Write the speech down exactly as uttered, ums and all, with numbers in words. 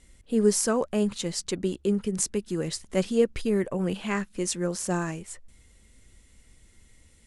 He was so anxious to be inconspicuous that he appeared only half his real size.